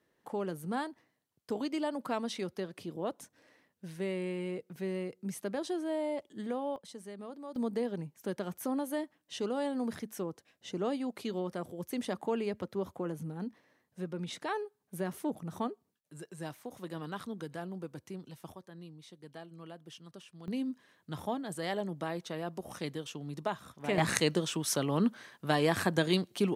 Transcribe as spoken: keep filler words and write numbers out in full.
כל הזמן, תורידי לנו כמה שיותר קירות, ו, ומסתבר שזה לא, שזה מאוד מאוד מודרני, זאת אומרת הרצון הזה שלא יהיה לנו מחיצות, שלא יהיו קירות, אנחנו רוצים שהכל יהיה פתוח כל הזמן, ובמשכן זה הפוך, נכון? זה, זה הפוך, וגם אנחנו גדלנו בבתים, לפחות אני, מי שגדל נולד בשנות ה-שמונים, נכון? אז היה לנו בית שהיה בו חדר שהוא מטבח, והיה כן. חדר שהוא סלון, והיה חדרים, כאילו